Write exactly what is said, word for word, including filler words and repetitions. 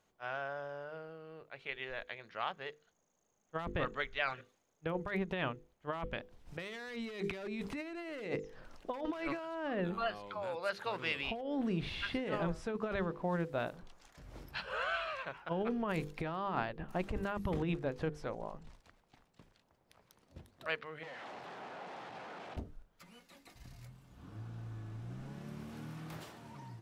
Uh, I can't do that. I can drop it. Drop it. Or break down. Don't break it down. Drop it. There you go. You did it. Oh my oh, god. Let's oh, go. Let's go, baby. Holy shit. I'm so glad I recorded that. Oh my god. I cannot believe that took so long. Right, bro, here.